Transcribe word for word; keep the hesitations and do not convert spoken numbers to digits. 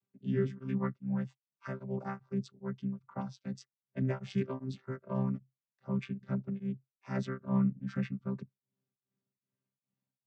years really working with high-level athletes, working with CrossFit, and now she owns her own coaching company, has her own nutrition focus.